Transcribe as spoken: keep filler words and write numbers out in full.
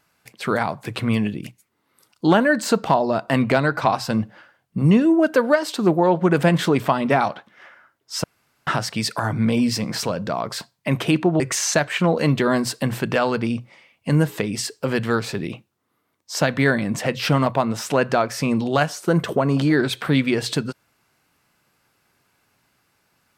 throughout the community. Leonard Seppala and Gunnar Kaasen knew what the rest of the world would eventually find out. Some Huskies are amazing sled dogs and capable of exceptional endurance and fidelity in the face of adversity. Siberians had shown up on the sled dog scene less than twenty years previous to the